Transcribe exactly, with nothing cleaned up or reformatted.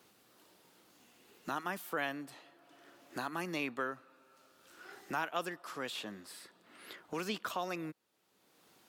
Not my friend, not my neighbor, not other Christians. What is he calling me?